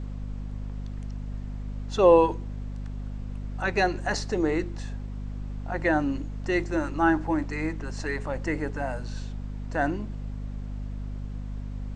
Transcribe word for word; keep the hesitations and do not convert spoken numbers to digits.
So I can estimate, I can take the nine point eight, let's say if I take it as ten,